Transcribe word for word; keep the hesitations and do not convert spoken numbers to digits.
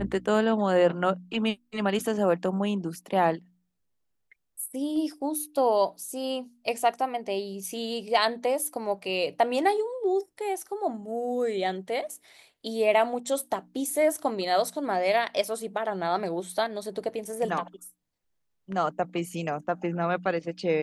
todo lo moderno y minimalista se ha vuelto muy industrial. Sí, justo, sí, exactamente. Y sí, antes como que también hay un mood que es como muy antes y era muchos tapices combinados con madera. Eso sí, para nada me gusta. No sé tú qué piensas del No, tapiz. no, tapiz sí, no, tapiz no me parece chévere.